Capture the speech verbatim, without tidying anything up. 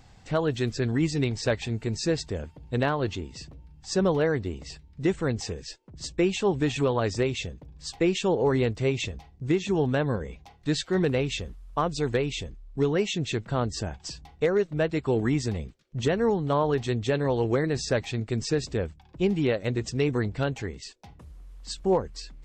intelligence and reasoning section consist of analogies, similarities, differences, spatial visualization, spatial orientation, visual memory, discrimination, observation, relationship concepts, arithmetical reasoning. General knowledge and general awareness section consist of India and its neighboring countries, sports,